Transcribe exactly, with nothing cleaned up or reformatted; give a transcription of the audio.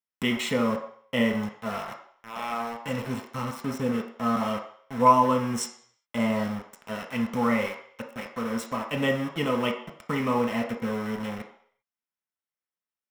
Big Show, and uh, and who else was in it? Uh, Rollins and uh, and Bray. That's like where there's fun. And then you know like Primo and Epico were in there.